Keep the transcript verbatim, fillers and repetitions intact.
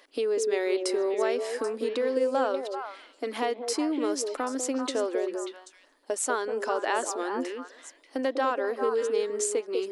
He was married to a wife whom he dearly loved, and had two most promising children, a son called Asmund, and a daughter who was named Signy.